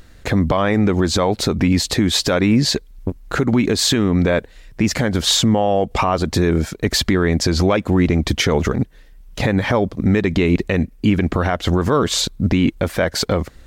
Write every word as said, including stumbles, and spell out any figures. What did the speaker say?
combine the results of these two studies, could we assume that these kinds of small positive experiences like reading to children can help mitigate and even perhaps reverse the effects of